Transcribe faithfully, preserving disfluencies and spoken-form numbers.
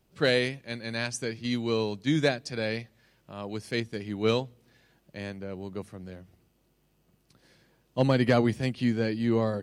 pray and, and ask that he will do that today uh, with faith that he will, and uh, we'll go from there. Almighty God, we thank you that you are